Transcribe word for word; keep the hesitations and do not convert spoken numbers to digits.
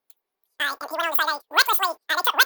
Uh, and he went on to say they recklessly, uh, they took